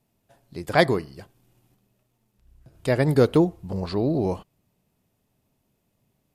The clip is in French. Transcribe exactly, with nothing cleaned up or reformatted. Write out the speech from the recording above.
Les dragouilles. Karine Gotteau, bonjour.